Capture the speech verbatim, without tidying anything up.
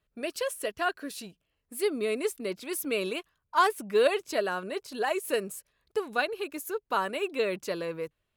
مےٚ چھےٚ سٮ۪ٹھاہ خوشی ز میٲنس نیٚچوس میلہِ از گٲڑۍ چلاونٕچ لایسنٛس تہٕ وۄنۍ ہیٚکہ سہ پانے گٲڑۍ چلٲوتھ۔